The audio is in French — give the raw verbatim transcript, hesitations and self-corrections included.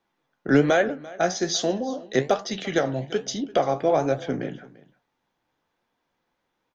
Le mâle, assez sombre, est particulièrement petit par rapport à la femelle.